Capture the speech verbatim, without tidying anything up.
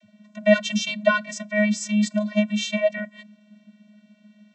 The Belgian sheepdog is a very seasonal, heavy shedder.